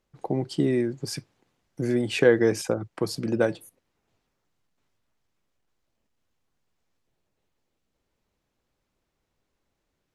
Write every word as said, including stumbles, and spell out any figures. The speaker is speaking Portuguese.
Como que você enxerga essa possibilidade?